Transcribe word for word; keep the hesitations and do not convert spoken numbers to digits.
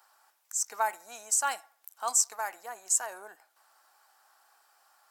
Skvelge i seg, han skvelga i seg øl.